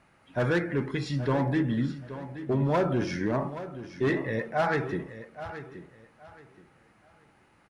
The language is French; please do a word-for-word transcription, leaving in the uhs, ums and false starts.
avec le président Déby au mois de juin et est arrêté.